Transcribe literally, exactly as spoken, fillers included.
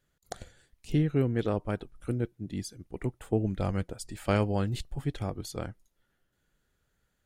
Kerio-Mitarbeiter begründeten dies im Produktforum damit, dass die Firewall nicht profitabel sei.